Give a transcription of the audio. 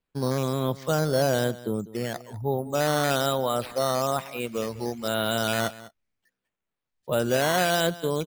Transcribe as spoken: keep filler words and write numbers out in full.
فلا تطعهما وصاحبهما ولا